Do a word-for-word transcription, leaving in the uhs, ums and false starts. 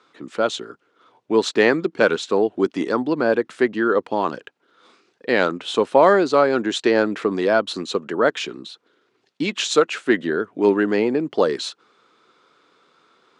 confessor, will stand the pedestal with the emblematic figure upon it. And, so far as I understand from the absence of directions, each such figure will remain in place